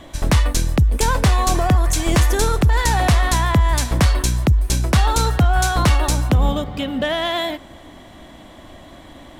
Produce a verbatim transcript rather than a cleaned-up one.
Back.